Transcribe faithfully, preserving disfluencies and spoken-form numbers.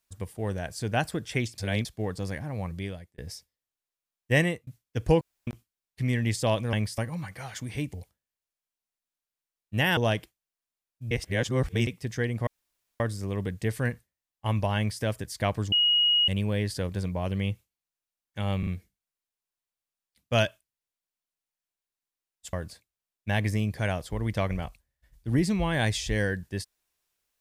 before that. So that's what chased me in sports. I was like, I don't want to be like this. Then it, the Pokemon community saw it and they're like, oh my gosh, we hate them. Now, like, basic to trading cards is a little bit different. I'm buying stuff that scalpers anyway, so it doesn't bother me. Um, but cards, magazine cutouts. What are we talking about? The reason why I shared this